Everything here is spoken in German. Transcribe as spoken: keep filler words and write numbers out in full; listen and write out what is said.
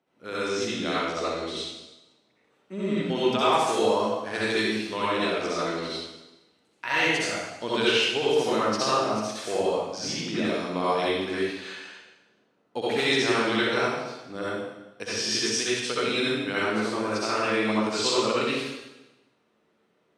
äh, sieben Jahre sagen müssen. Mhm. Und davor hätte ich neun Jahre sagen müssen. Alter! Und der Spruch von meinem Zahnarzt vor sieben Jahren war eigentlich, okay, Sie haben Glück gehabt, ne? Es ist jetzt nichts bei Ihnen, wir haben jetzt noch eine Zahnreinigung gemacht, das soll aber nicht